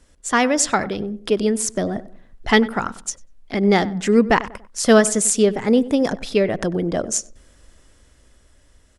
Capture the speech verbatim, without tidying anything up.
Cyrus Harding, Gideon Spilett, Pencroft, and Neb drew back so as to see if anything appeared at the windows.